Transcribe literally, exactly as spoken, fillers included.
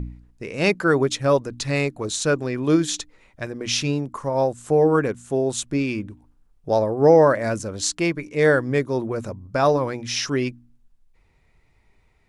The anchor which held the tank was suddenly loosed, and the machine crawled forward at full speed, while a roar as of escaping air mingled with a bellowing shriek.